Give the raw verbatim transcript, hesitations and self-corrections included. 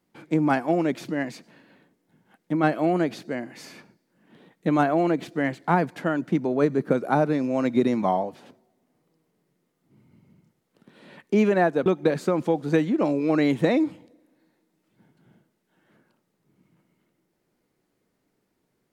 in my own experience, in my own experience, in my own experience, I've turned people away because I didn't want to get involved. Even as I looked at some folks and said, you don't want anything.